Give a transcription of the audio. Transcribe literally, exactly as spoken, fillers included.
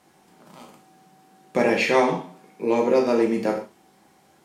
Per això, l'obra delimita